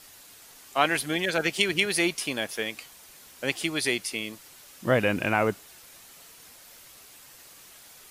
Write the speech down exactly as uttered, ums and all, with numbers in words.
Andres Munoz, I think he he was eighteen, I think. I think he was eighteen. Right, and, and I would